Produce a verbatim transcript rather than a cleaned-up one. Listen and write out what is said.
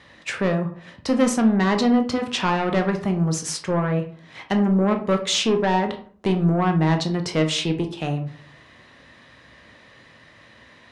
True, to this imaginative child everything was a story, and the more books she read, the more imaginative she became.